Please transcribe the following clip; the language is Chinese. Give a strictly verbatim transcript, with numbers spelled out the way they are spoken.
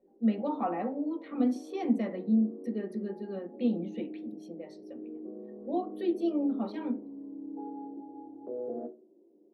美国好莱坞他们现在的音这个这个这个电影水平现在是怎么样？我最近好像